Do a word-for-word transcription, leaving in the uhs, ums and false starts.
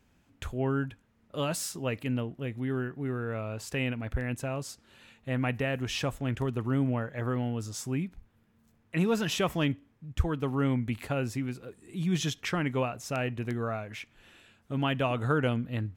toward us, like in the like we were we were uh, staying at my parents' house, and my dad was shuffling toward the room where everyone was asleep, and he wasn't shuffling toward the room because he was uh, he was just trying to go outside to the garage. But my dog heard him and